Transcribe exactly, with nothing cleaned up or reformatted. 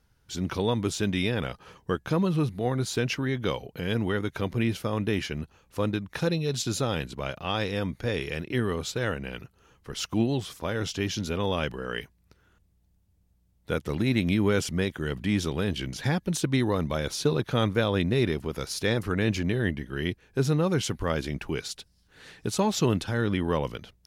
in Columbus, Indiana, where Cummins was born a century ago and where the company's foundation funded cutting-edge designs by I M Pei and Eero Saarinen for schools, fire stations, and a library. That the leading U S maker of diesel engines happens to be run by a Silicon Valley native with a Stanford engineering degree is another surprising twist. It's also entirely relevant.